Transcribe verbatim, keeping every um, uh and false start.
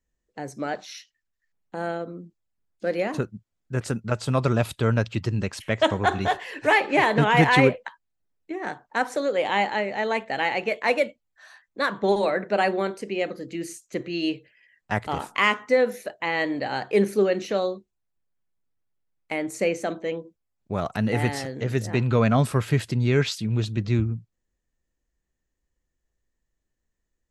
as much. Um, but yeah. So that's a, that's another left turn that you didn't expect, probably. Right. Yeah. No, I, I, yeah, absolutely. I, I, I like that. I, I get, I get not bored, but I want to be able to do, to be active, uh, active and uh, influential and say something. Well, and if and, it's, if it's yeah. been going on for fifteen years, you must be do